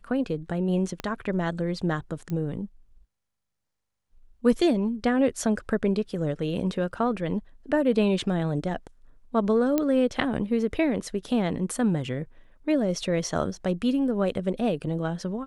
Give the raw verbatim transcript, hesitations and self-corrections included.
acquainted by means of Doctor Madler's map of the moon. Within, down it sunk perpendicularly into a cauldron about a Danish mile in depth, while below lay a town whose appearance we can, in some measure, realize to ourselves by beating the white of an egg in a glass of water.